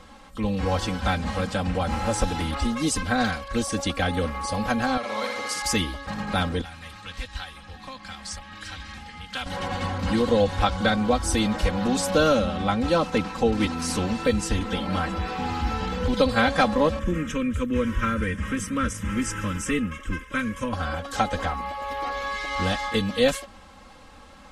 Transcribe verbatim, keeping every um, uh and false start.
กรุงวอชิงตันประจำวันพฤหัสบดีที่ยี่สิบห้าพฤศจิกายนสองพันห้าร้อยหกสิบสี่ตามเวลาในประเทศไทยหัวข้อข่าวสำคัญอย่างนี้ครับยุโรปผลักดันวัคซีนเข็มบูสเตอร์หลังยอดติดโควิดสูงเป็นสถิติใหม่ผู้ต้องหาขับรถพุ่งชนขบวนพาเหรดคริสต์มาสวิสคอนซินถูกตั้งข้อหาฆาตกรรมและ เอ็น เอฟ